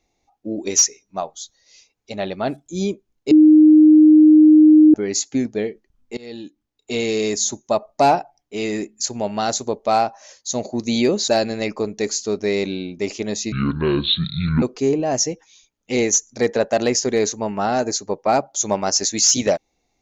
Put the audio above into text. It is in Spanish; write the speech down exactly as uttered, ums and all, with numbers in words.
U S, mouse, en alemán. Y Spielberg, el, eh, su papá, eh, su mamá, su papá son judíos, están en el contexto del, del genocidio. Lo que él hace es retratar la historia de su mamá, de su papá. Su mamá se suicida